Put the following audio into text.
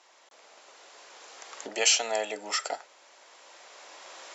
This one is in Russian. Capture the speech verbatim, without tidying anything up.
бешеная лягушка